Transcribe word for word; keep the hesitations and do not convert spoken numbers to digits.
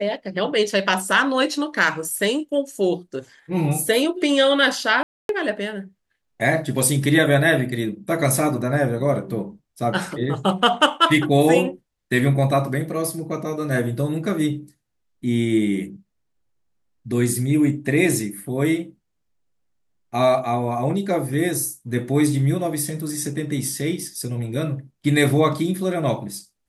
É, realmente, vai passar a noite no carro, sem conforto, Uhum. sem o pinhão na chave, vale a pena. É, tipo assim, queria ver a neve, querido. Tá cansado da neve agora? Tô, sabe? Porque Sim. ficou, teve um contato bem próximo com a tal da neve, então nunca vi. E dois mil e treze foi a, a, a única vez, depois de mil novecentos e setenta e seis, se eu não me engano, que nevou aqui em Florianópolis.